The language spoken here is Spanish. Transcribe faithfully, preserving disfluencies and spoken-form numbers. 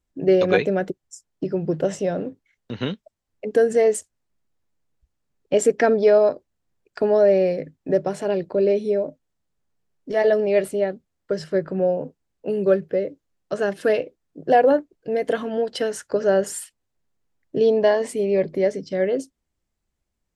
de Ok. matemáticas y computación. Ujú. Entonces, ese cambio como de, de pasar al colegio, ya a la universidad, pues fue como un golpe. O sea, fue, la verdad, me trajo muchas cosas lindas y divertidas y chéveres,